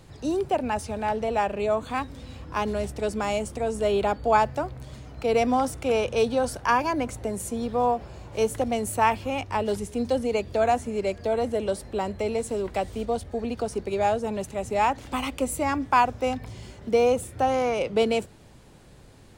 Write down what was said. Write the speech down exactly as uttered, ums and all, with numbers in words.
Internacional de La Rioja a nuestros maestros de Irapuato. Queremos que ellos hagan extensivo este mensaje a los distintos directoras y directores de los planteles educativos públicos y privados de nuestra ciudad para que sean parte de este beneficio.